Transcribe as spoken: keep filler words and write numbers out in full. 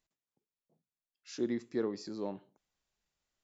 шериф первый сезон